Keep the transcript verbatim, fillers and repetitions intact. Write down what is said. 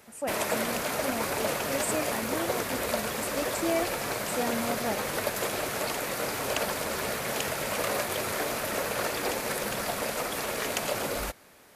afuera, como, como que ese anhelo y que lo que usted quiere sea más rápido.